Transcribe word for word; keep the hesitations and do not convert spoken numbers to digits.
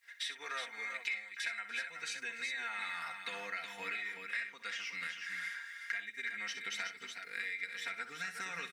Σίγουρα και ξαναβλέποντας την ταινία τώρα, χωρίς έχοντας καλύτερη γνώση για το Star Trek, δεν θεωρώ